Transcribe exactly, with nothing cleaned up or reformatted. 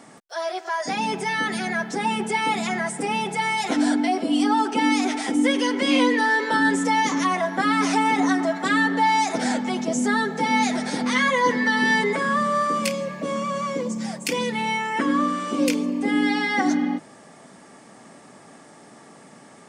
But if I lay down and I play dead and I stay dead, maybe you'll get sick of being the monster out of my head, under my bed. Think you're something out of my nightmares, standing right there.